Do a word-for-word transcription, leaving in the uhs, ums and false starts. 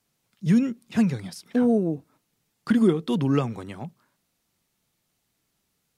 윤현경이었습니다. 오. 그리고요 또 놀라운 건요.